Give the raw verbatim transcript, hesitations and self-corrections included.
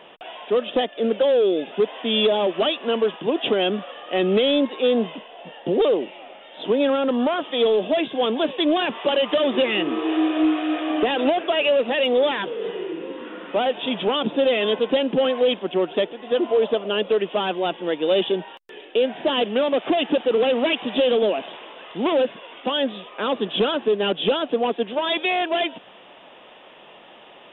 Georgia Tech in the gold with the uh, white numbers, blue trim, and named in blue. Swinging around to Murphy, will hoist one, lifting left, but it goes in. That looked like it was heading left, but she drops it in. It's a ten-point lead for Georgia Tech. fifty-seven forty-seven, nine thirty-five left in regulation. Inside, Miller McCray tipped it away right to Jada Lewis. Lewis finds Allison Johnson. Now Johnson wants to drive in right